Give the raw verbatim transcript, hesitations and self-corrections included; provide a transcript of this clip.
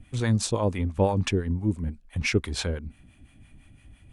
Tarzan saw the involuntary movement and shook his head.